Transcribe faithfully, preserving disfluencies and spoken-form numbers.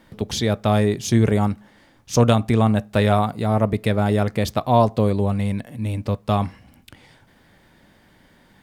tai Syyrian sodan tilannetta ja, ja arabikevään jälkeistä aaltoilua, niin, niin tota,